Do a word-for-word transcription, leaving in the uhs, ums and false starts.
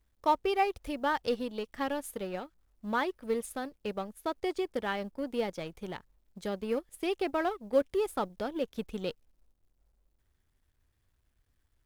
Copyright ଥିବା ଏହି ଲେଖାର ଶ୍ରେୟ ମାଇକ୍ ୱିଲସନ୍ ଏବଂ ସତ୍ୟଜିତ୍ ରାୟଙ୍କୁ ଦିଆଯାଇଥିଲା, ଯଦିଓ ସେ କେବଳ ଗୋଟିଏ ଶବ୍ଦ ଲେଖିଥିଲେ ।